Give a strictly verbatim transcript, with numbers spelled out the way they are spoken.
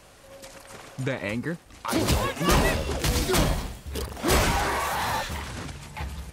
The anger? I don't know.